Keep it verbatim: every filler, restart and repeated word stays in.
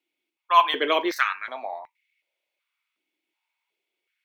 รอบนี้เป็นรอบที่สามแล้วนะหมอ